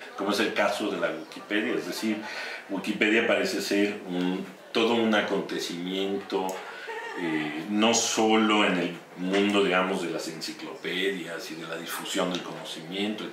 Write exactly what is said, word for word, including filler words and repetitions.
como es el caso de la Wikipedia. Es decir, Wikipedia parece ser un, todo un acontecimiento, eh, no solo en el mundo, digamos, de las enciclopedias y de la difusión del conocimiento,